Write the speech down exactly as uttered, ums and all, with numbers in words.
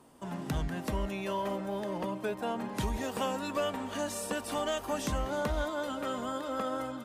همه دنیامو بدم توی قلبم حس تو نکشم.